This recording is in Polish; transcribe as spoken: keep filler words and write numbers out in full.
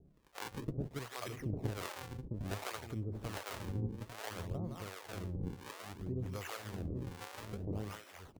Ale dziękuję. Można się tym zastanawiać. Naprawdę. W tym zdarzeniu.